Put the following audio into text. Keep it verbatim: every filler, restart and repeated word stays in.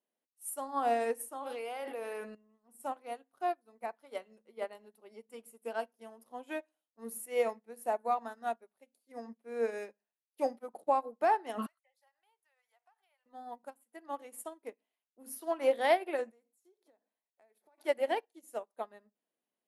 sans, euh, sans réelle, euh, sans réelle preuve. Donc après, il y a, il y a la notoriété, et cetera, qui entre en jeu. On sait, on peut savoir maintenant à peu près qui on peut, euh, qui on peut croire ou pas, mais en fait, il n'y a jamais de, il n'y a pas réellement encore, c'est tellement récent que où sont les règles d'éthique? Euh, je crois qu'il y a des règles qui sortent quand même.